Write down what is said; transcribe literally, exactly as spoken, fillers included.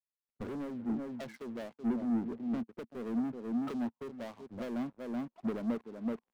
Rinaldi acheva l'église cinq heures trente commencée par Valin de la Motte.